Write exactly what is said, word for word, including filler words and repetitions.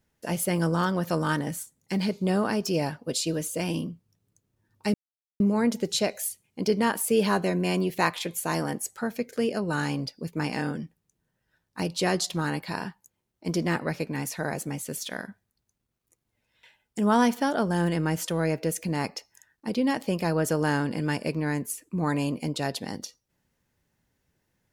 I sang along with Alanis and had no idea what she was saying. I mourned the chicks and did not see how their manufactured silence perfectly aligned with my own. I judged Monica and did not recognize her as my sister. And while I felt alone in my story of disconnect, I do not think I was alone in my ignorance, mourning, and judgment.